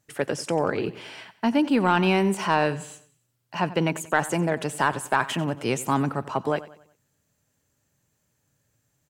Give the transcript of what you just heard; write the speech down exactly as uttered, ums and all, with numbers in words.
for the story. I think Iranians have have been expressing their dissatisfaction with the Islamic Republic